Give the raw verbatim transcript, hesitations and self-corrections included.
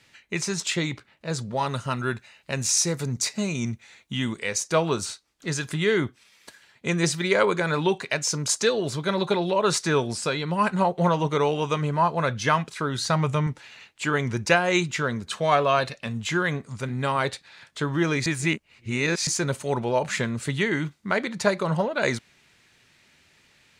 It's as cheap as one hundred seventeen U S dollars. Is it for you? In this video, we're going to look at some stills. We're going to look at a lot of stills, so you might not want to look at all of them. You might want to jump through some of them during the day, during the twilight, and during the night to really see here's an affordable option for you, maybe to take on holidays.